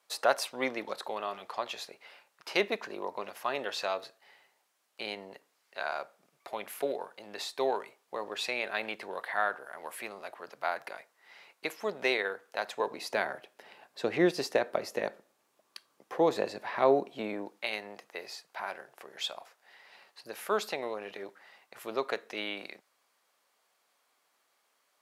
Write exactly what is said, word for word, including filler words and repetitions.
So that's really what's going on unconsciously. Typically, we're going to find ourselves in uh, point four in the story, where we're saying, I need to work harder, and we're feeling like we're the bad guy. If we're there, that's where we start. So here's the step-by-step process of how you end this pattern for yourself. So the first thing we're going to do, if we look at the